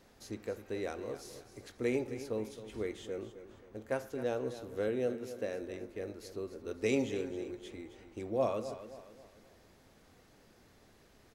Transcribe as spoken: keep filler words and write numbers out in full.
See, Castellanos explained his whole situation, and Castellanos, very understanding, he understood the danger in which he, he was,